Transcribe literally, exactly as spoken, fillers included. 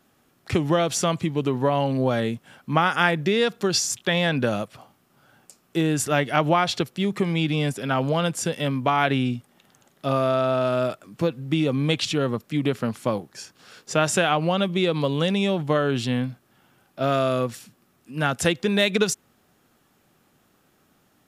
could rub some people the wrong way. My idea for stand-up is like I watched a few comedians and I wanted to embody, uh, but be a mixture of a few different folks. So I said I want to be a millennial version of, now take the negatives